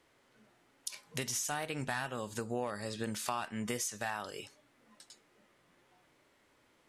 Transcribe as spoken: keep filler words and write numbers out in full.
The deciding battle of the war has been fought in this valley.